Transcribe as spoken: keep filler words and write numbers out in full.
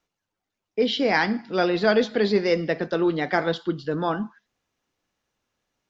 Eixe any, l'aleshores president de Catalunya Carles Puigdemont